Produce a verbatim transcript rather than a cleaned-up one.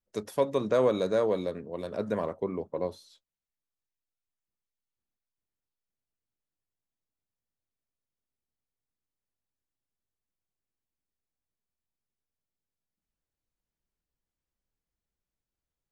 تتفضل ده ولا ده، ولا ولا نقدم على كله وخلاص؟